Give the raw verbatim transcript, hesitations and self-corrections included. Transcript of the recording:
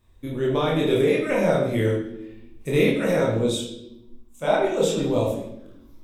We're reminded of Abraham here, and Abraham was fabulously wealthy.